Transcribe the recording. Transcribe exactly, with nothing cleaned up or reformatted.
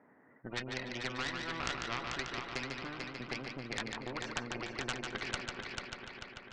Wenn wir in die gemeinsame Agrarpolitik denken, denken wir an groß angelegte Landwirtschaft.